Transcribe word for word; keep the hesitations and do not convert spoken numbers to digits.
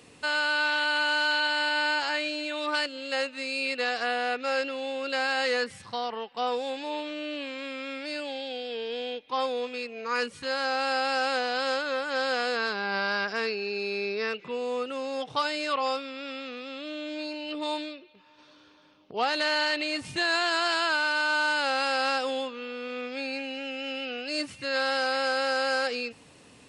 أيها الذين آمنوا لا يسخر قوم من قوم عسى أن يكونوا خيرا منهم ولا نساء من نساء